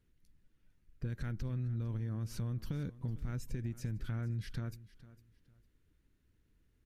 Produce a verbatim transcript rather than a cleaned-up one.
Der Kanton Lorient Centre umfasste die zentralen Stadt